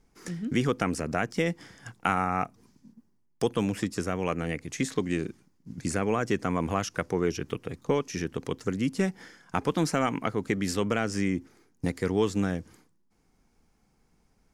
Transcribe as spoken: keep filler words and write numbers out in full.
Mm-hmm. Vy ho tam zadáte a potom musíte zavolať na nejaké číslo, kde vy zavoláte, tam vám hláška povie, že toto je kód, čiže to potvrdíte a potom sa vám ako keby zobrazí nejaké rôzne